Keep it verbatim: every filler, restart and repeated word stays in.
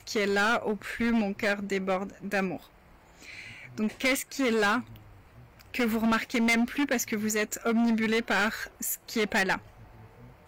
qui est là, au plus mon cœur déborde d'amour. Donc qu'est-ce qui est là que vous remarquez même plus parce que vous êtes omnibulé par ce qui est pas là?